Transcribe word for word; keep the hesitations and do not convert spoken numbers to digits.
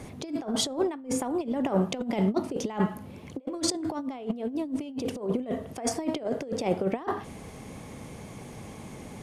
trên tổng số năm mươi sáu nghìn lao động trong ngành mất việc làm. Để mưu sinh qua ngày, những nhân viên dịch vụ du lịch phải xoay trở từ chạy Grab